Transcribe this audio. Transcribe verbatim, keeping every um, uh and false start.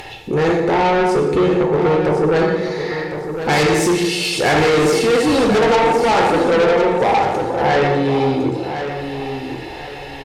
né, tal, não sei o que, tá fazendo, tá fazendo. Aí ele se... Aí ele se fez, vamos lá pro quarto, vamos lá pro quarto. Aí...